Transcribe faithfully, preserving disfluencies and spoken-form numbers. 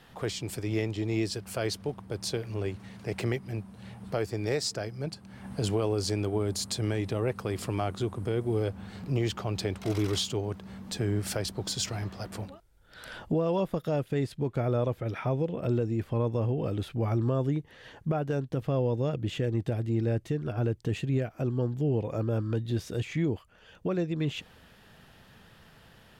Question for the engineers at Facebook, but certainly their commitment both in their statement as well as in the words to me directly from Mark Zuckerberg were news content will be restored to Facebook's Australian platform. ووافق فيسبوك على رفع الحظر الذي فرضه الأسبوع الماضي بعد أن تفاوض بشأن تعديلات على التشريع المنظور أمام مجلس الشيوخ والذي من ش...